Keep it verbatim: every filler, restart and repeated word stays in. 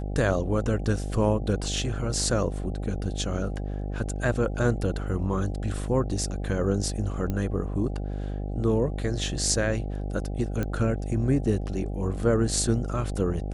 tell whether the thought that she herself would get a child had ever entered her mind before this occurrence in her neighborhood, nor can she say that it occurred immediately or very soon after it.